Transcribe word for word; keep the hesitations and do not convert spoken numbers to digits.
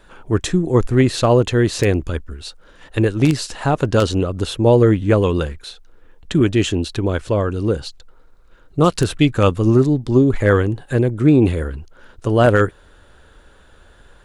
were two or three solitary sandpipers, and at least half a dozen of the smaller yellowlegs, two additions to my Florida list, not to speak of a little blue heron and a green heron, the latter